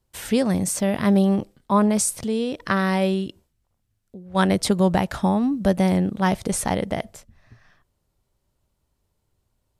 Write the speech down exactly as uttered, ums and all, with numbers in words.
Freelancer, I mean, honestly, I wanted to go back home, but then life decided that